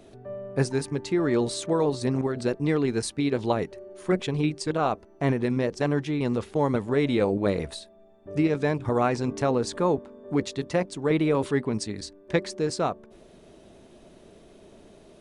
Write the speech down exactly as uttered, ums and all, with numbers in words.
As this material swirls inwards at nearly the speed of light, friction heats it up, and it emits energy in the form of radio waves. The Event Horizon Telescope, which detects radio frequencies, picks this up.